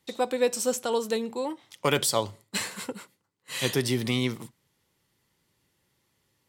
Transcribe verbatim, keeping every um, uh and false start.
Překvapivě, co se stalo Zdeňku? Odepsal. Je to divný.